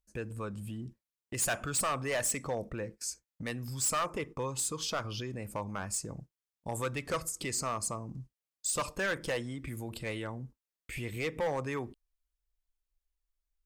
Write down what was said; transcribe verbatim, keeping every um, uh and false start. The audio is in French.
aspects de votre vie et ça peut sembler assez complexe, mais ne vous sentez pas surchargé d'informations. On va décortiquer ça ensemble. Sortez un cahier puis vos crayons, puis répondez aux